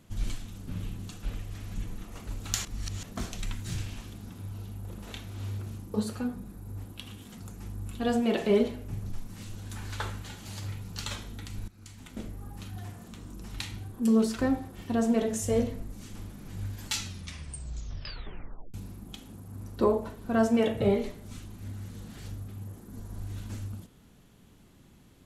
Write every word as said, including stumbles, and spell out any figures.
Блузка. Размер L. Блузка. Размер икс эль. Топ. Размер L.